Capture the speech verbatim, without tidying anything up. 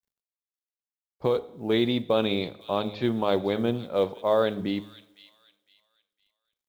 Put Lady Bunny onto my Women of R and B